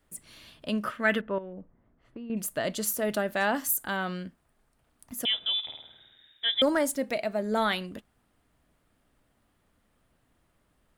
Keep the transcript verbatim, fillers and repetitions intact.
incredible foods that are just so diverse. Um, so it's almost a bit of a line